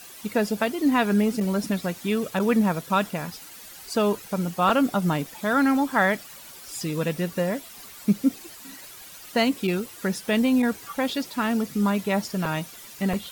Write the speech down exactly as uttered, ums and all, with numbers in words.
Because if I didn't have amazing listeners like you, I wouldn't have a podcast. So from the bottom of my paranormal heart, see what I did there? Thank you for spending your precious time with my guest and I, and a